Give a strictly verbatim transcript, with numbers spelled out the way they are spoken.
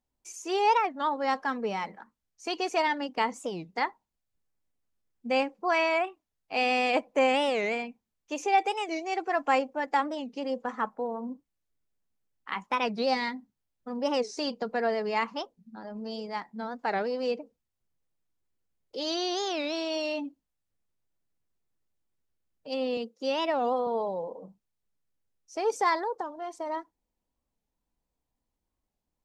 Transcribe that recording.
Quisiera, no voy a cambiarlo. Sí quisiera mi casita. Después, eh, este, quisiera tener dinero, pero para ir, pa- también quiero ir para Japón, a estar allá, un viajecito, pero de viaje, no de vida, no para vivir. Y eh, quiero, sí, salud también será.